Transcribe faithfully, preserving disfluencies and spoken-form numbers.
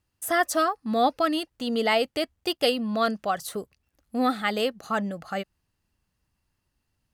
आशा छ, म पनि तिमीलाई त्यत्तिकै मन पर्छु, उहाँले भन्नुभयो।